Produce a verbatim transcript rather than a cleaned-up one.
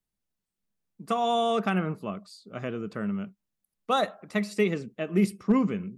It's all kind of in flux ahead of the tournament. But Texas State has at least proven